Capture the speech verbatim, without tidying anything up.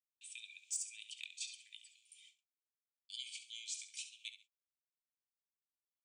filaments to make it, which is pretty cool. But you can use the colour mix